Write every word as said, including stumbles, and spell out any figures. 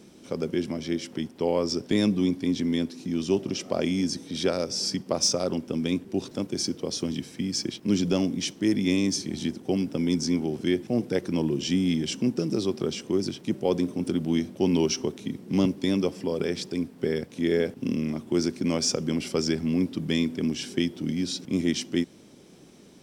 cada vez mais respeitosa, tendo o entendimento que os outros países que já se passaram também por tantas situações difíceis, nos dão experiências de como também desenvolver com tecnologias, com tantas outras coisas que podem contribuir conosco aqui, mantendo a floresta em pé, que é uma coisa que nós sabemos fazer muito bem, temos feito isso em respeito